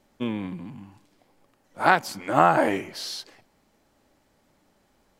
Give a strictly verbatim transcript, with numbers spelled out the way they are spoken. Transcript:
Hmm, that's nice.